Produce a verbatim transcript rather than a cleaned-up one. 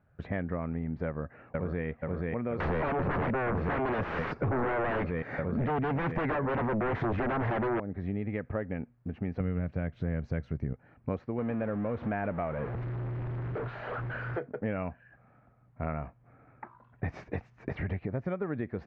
hand-drawn memes ever. That was a, that was a, one of those feminists who were like, dude, even if they got rid of abortions, you're not having one because you need to get pregnant, which means somebody would have to actually have sex with you. Most of the women that are most mad about it, you know, I don't know. It's, it's, it's ridiculous. That's another ridiculous